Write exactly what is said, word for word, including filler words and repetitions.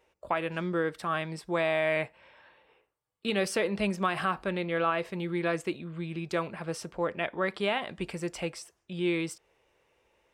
quite a number of times where, you know, certain things might happen in your life and you realize that you really don't have a support network yet because it takes years.